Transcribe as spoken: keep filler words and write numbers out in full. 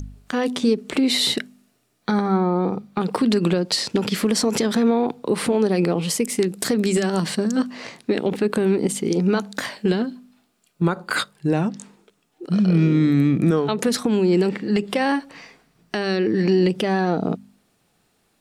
qui est plus un, un coup de glotte. Donc il faut le sentir vraiment au fond de la gorge. Je sais que c'est très bizarre à faire, mais on peut quand même essayer. Makla. Makla. Euh, mmh, non. Un peu trop mouillé. Donc le K, euh, le K